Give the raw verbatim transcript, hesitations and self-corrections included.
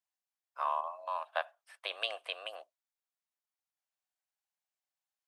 อ๋อแบบสตรีมมิงสตรีมมิง